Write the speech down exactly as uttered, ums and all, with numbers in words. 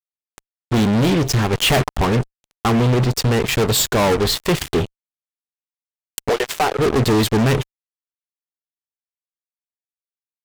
we needed to have a checkpoint, and we needed to make sure the score was fifty. Well, in fact, what we'll do is we'll make